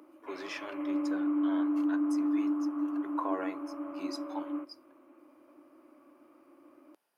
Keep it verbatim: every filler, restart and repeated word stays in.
position data and activate the current gaze point.